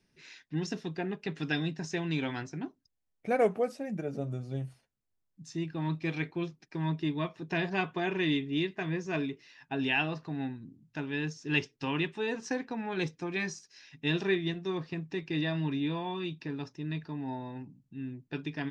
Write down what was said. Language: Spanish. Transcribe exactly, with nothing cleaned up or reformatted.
Vamos a enfocarnos que el protagonista sea un nigromancer, ¿no? Claro, puede ser interesante, sí. Sí, como que recul- como que igual pues, tal vez la pueda revivir, tal vez ali- aliados, como tal vez la historia puede ser como la historia es él reviviendo gente que ya murió y que los tiene como mm, prácticamente